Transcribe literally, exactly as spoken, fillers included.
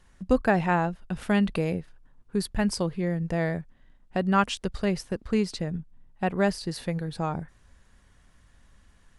A book I have, a friend gave, whose pencil here and there had notched the place that pleased him, at rest his fingers are.